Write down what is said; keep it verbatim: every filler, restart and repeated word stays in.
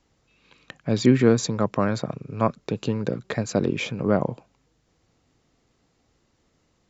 as usual Singaporeans are not taking the cancellation well